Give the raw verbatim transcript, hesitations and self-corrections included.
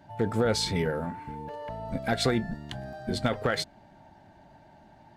progress here. Actually, there's no question.